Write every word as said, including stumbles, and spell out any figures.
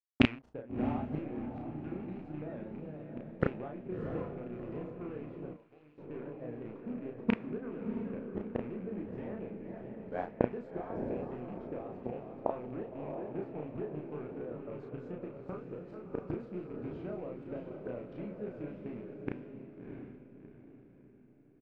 that God used these men to write this book under the inspiration of the Holy Spirit, and it included literary scriptures. And we've been examining that. This gospel and each gospel are written, this one written for a, a specific purpose. This was to show us that uh, Jesus is the